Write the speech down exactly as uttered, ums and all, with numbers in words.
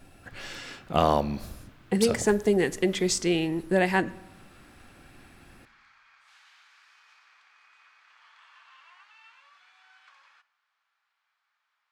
Um, I think so. Something that's interesting that I had.